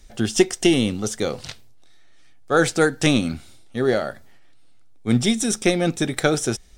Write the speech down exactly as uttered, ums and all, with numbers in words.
Chapter sixteen, let's go. Verse thirteen, here we are. When Jesus came into the coast of